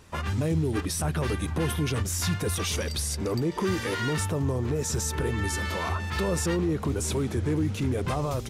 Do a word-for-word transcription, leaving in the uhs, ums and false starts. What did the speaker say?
Најмногу би сакал да ги послужам сите со Швепс, но некои едноставно не се спремни за тоа. Тоа се оние кои на своите девојки им ја даваат